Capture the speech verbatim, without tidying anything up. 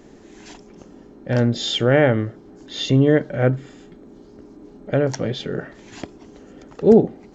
and SRAM, Senior Adv Advisor. Ooh,